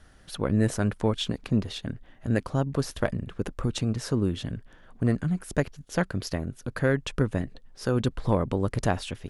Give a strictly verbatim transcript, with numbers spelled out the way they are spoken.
were in this unfortunate condition, and the club was threatened with approaching dissolution when an unexpected circumstance occurred to prevent so deplorable a catastrophe.